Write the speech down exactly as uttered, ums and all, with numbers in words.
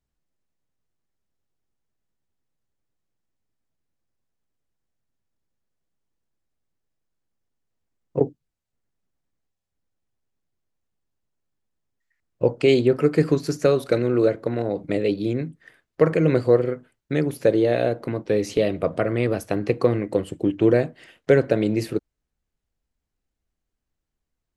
O- ok, yo creo que justo estaba buscando un lugar como Medellín, porque a lo mejor me gustaría, como te decía, empaparme bastante con, con su cultura, pero también disfrutar